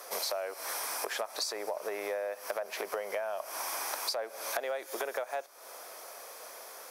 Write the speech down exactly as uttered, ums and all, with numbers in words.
So we shall have to see what they uh, eventually bring out. So anyway, we're going to go ahead.